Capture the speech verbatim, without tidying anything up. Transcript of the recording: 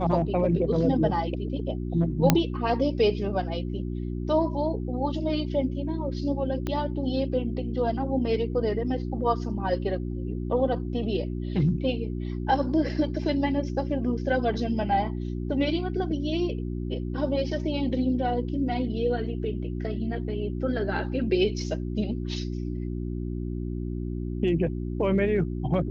हाँ कॉपी समझ कॉपी गया समझ उसमें गया। बनाई थी, ठीक है। वो भी आधे पेज में बनाई थी। तो वो वो जो मेरी फ्रेंड थी ना, उसने बोला कि यार तू ये पेंटिंग जो है ना वो मेरे को दे दे, मैं इसको बहुत संभाल के रखूंगी, और वो रखती भी है, ठीक है। अब तो फिर मैंने उसका फिर दूसरा वर्जन बनाया। तो मेरी मतलब ये हमेशा से ये ड्रीम रहा है कि मैं ये वाली पेंटिंग कहीं ना कहीं तो लगा के बेच सकती हूँ। ठीक है। और मेरी